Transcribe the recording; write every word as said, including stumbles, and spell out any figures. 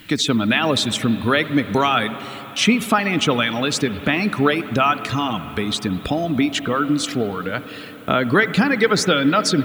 Get some analysis from Greg McBride, Chief Financial Analyst at Bankrate dot com, based in Palm Beach Gardens, Florida. Uh, Greg, kind of give us the nuts and